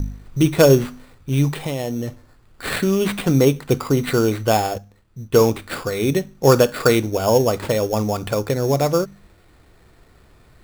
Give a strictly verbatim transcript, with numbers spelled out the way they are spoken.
because you can choose to make the creatures that don't trade, or that trade well, like say a one one token or whatever,